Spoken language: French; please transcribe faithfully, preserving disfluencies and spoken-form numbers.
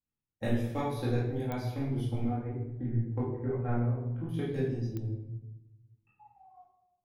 Elle force l'admiration de son mari qui lui procure alors tout ce qu'elle désire.